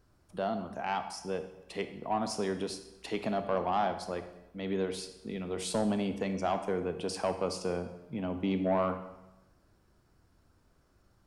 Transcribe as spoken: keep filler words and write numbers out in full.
done with apps that take, honestly are just taking up our lives. Like maybe there's, you know, there's so many things out there that just help us to, you know, be more